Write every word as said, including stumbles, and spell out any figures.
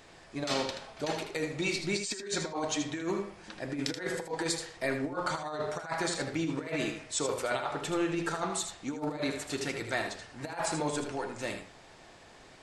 You know, don't and be be serious about what you do, and be very focused, and work hard, practice, and be ready. So if an opportunity comes, you're ready to take advantage. That's the most important thing.